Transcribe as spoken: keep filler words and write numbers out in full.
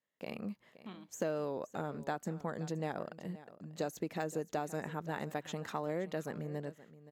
So um, that's important to know. Just because it doesn't have that infection color doesn't mean that it's